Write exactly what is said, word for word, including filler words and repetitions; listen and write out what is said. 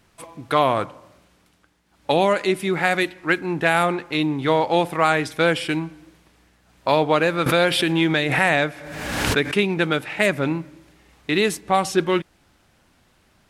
God. Or if you have it written down in your authorized version, or whatever version you may have, the kingdom of heaven, it is possible